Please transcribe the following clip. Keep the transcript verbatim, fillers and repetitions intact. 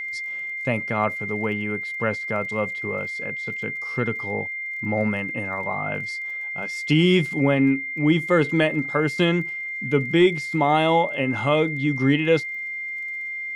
Thank God for the way you expressed God's love to us at such a critical moment in our lives. Uh, Steve, when we first met in person, the big smile and hug you greeted us,